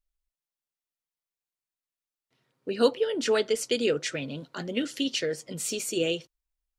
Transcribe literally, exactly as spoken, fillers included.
We hope you enjoyed this video training on the new features in C C A